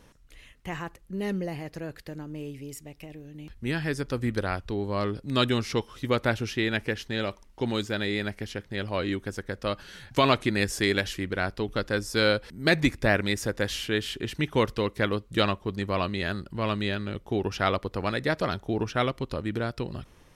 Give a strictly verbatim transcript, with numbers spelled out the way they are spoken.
Tehát nem lehet rögtön a mély vízbe kerülni. Mi a helyzet a vibrátóval? Nagyon sok hivatásos énekesnél, a komoly zenei énekeseknél halljuk ezeket a van akinél széles vibrátókat. Ez meddig természetes, és, és mikortól kell ott gyanakodni valamilyen, valamilyen kóros állapota? Van egyáltalán kóros állapota a vibrátónak?